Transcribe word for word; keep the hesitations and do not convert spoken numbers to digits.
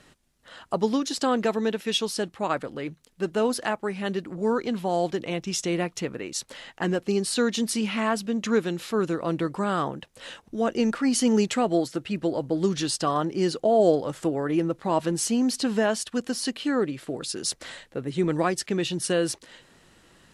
A Balochistan government official said privately that those apprehended were involved in anti-state activities and that the insurgency has been driven further underground. What increasingly troubles the people of Balochistan is all authority in the province seems to vest with the security forces that the Human Rights Commission says